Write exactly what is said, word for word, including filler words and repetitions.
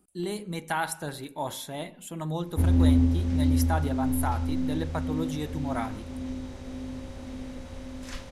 Le metastasi ossee sono molto frequenti negli stadi avanzati delle patologie tumorali.